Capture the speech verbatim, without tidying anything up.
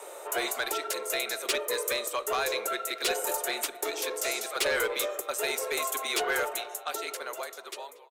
Rage mad shit insane as a witness. Veins start fighting, ridiculous. It's veins to be quit shit stain. It's my therapy. I say space to be aware of me. I shake when I write for the wrong.